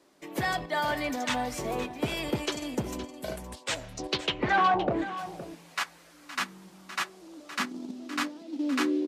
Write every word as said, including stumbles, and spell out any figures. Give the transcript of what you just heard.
Top down in a Mercedes. No.